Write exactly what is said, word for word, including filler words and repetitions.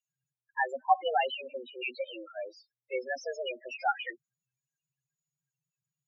As the population continued to increase, businesses and infrastructure